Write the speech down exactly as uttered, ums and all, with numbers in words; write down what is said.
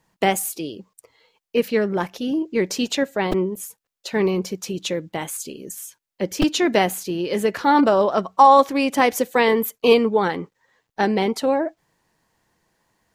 Bestie. If you're lucky, your teacher friends turn into teacher besties. A teacher bestie is a combo of all three types of friends in one. A mentor,